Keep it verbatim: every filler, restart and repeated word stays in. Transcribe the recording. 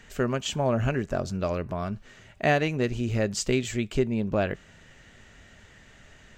for a much smaller one hundred thousand dollars bond, adding that he had stage three kidney and bladder.